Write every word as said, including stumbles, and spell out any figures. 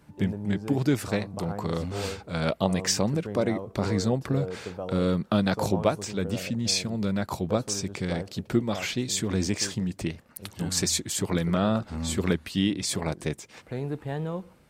Mais, mais pour de vrai, donc euh, euh, en Alexander, par, par exemple, euh, un acrobate, la définition d'un acrobate, c'est que, qu'il peut marcher sur les extrémités. Donc c'est sur les mains, sur les pieds et sur la tête.